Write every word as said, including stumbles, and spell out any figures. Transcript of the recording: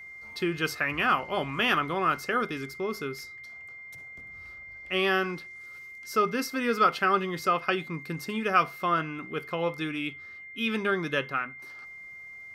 to just hang out. Oh man, I'm going on a tear with these explosives. And so this video is about challenging yourself, how you can continue to have fun with Call of Duty even during the dead time.